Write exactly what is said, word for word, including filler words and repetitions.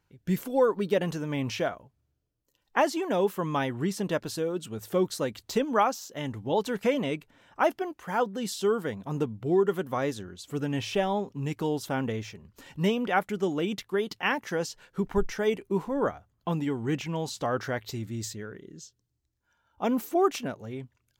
before we get into the main show. As you know from my recent episodes with folks like Tim Russ and Walter Koenig, I've been proudly serving on the board of advisors for the Nichelle Nichols Foundation, named after the late great actress who portrayed Uhura on the original Star Trek T V series. Unfortunately,